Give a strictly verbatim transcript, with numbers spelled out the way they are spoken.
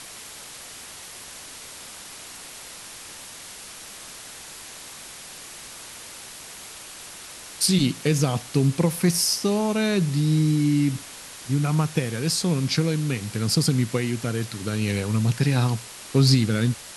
Sì, esatto, un professore di, di una materia, adesso non ce l'ho in mente, non so se mi puoi aiutare tu, Daniele, una materia così, veramente.